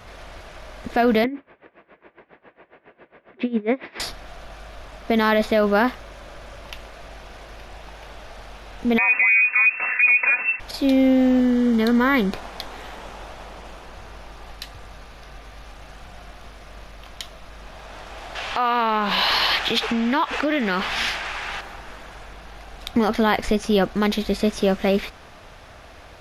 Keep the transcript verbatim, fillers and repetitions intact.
Foden. Jesus. Bernardo Silva. Bernardo. To... Never mind. Oh, just not good enough. Looks like City or Manchester City or play